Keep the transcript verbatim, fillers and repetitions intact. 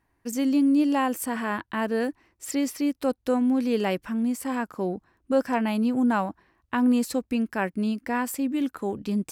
दार्जिलिंनि लाल साहा आरो स्रि स्रि तत्व मुलि लाइफांनि साहाखौ बोखारनायनि उनाव आंनि शपिं कार्टनि गासै बिलखौ दिन्थि।